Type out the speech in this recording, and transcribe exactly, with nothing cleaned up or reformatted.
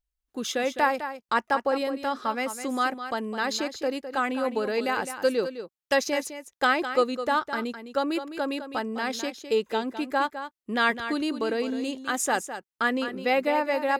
कुशळटाय आतां पर्यंत हांवें सुमार पन्नाशेक तरी काणयो बरयल्या आसतल्यो तशेंच कांय कविता आनी कमीत कमी पन्नाशेक एकांकिका, नाटकुली बरयल्लीं आसात आनी वेगळ्या वेगळ्या